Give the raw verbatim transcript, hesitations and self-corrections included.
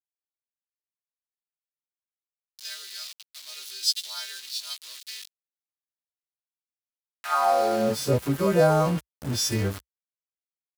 There we go. A motor this slider does not rotate. Uh, so if we go down, let me see if